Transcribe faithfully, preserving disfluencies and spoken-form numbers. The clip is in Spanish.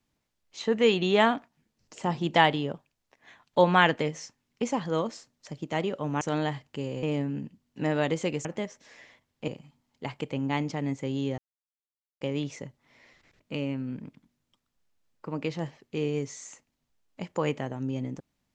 Yo te diría Sagitario o Martes. Esas dos, Sagitario o Martes, son las que em, me parece que son Martes, eh, las que te enganchan enseguida, que dice. Em, Como que ella es, es poeta también, entonces.